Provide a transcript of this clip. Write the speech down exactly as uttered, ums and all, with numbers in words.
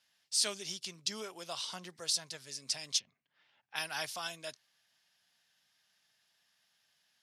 so that he can do it with one hundred percent of his intention. And I find that